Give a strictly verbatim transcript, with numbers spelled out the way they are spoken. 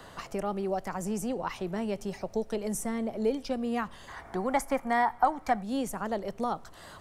واحترام وتعزيز وحماية حقوق الإنسان للجميع دون استثناء أو تمييز على الإطلاق.